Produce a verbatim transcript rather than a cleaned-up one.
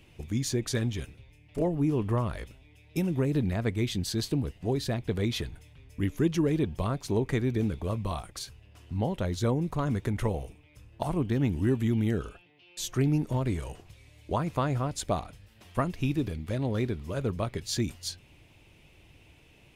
V six engine, four-wheel drive, integrated navigation system with voice activation, refrigerated box located in the glove box, multi-zone climate control, auto-dimming rearview mirror, streaming audio, Wi-Fi hotspot, front heated and ventilated leather bucket seats.